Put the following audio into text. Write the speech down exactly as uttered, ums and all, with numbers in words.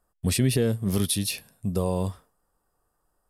Musimy się wrócić do